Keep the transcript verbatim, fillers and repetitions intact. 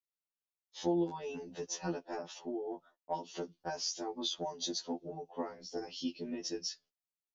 Following the Telepath War, Alfred Bester was wanted for war crimes that he committed.